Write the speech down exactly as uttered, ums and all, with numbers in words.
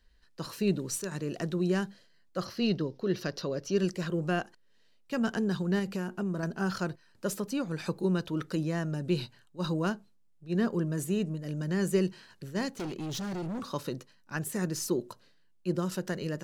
تخفيض سعر الأدوية، تخفيض كلفة فواتير الكهرباء، كما أن هناك أمرا آخر تستطيع الحكومة القيام به، وهو بناء المزيد من المنازل ذات الإيجار المنخفض عن سعر السوق، إضافة إلى